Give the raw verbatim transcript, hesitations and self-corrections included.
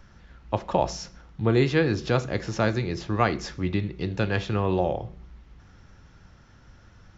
of course Malaysia is just exercising its rights within international law